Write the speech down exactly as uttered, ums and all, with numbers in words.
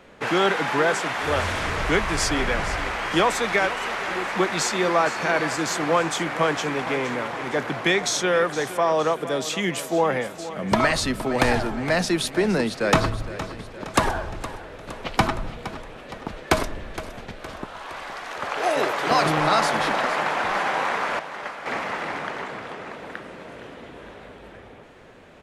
Good aggressive play. Good to see that. You also got what you see a lot, Pat, is this one two punch in the game now. They got the big serve. They followed up with those huge forehands. A massive forehands, a massive spin these days. Oh, nice passing shot.